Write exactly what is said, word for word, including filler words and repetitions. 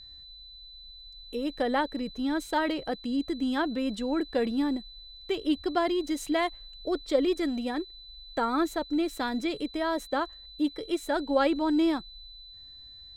एह् कलाकृतियां साढ़े अतीत दियां बेजोड़ कड़ियां न, ते इक बारी जिसलै ओह् चली जंदियां न, तां अस अपने सांझे इतिहास दा इक हिस्सा गोआई बौह्न्ने आं।